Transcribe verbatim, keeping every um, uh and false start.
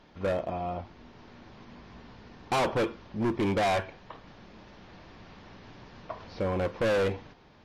the uh, output looping back. So when I play